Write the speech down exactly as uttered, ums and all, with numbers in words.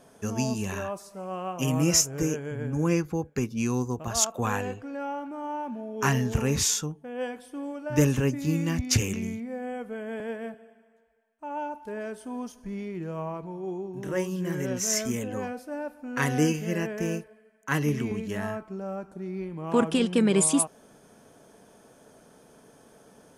Día, en este nuevo periodo pascual, al rezo del Regina Coeli. Reina del cielo, alégrate, aleluya. Porque el que mereciste